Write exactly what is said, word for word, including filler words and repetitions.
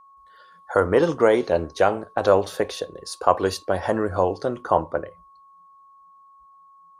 Her middle grade and young adult fiction is published by Henry Holt and Company.